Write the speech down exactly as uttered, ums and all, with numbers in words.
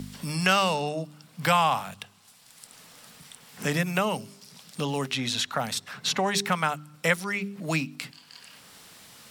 know God. They didn't know the Lord Jesus Christ. Stories come out every week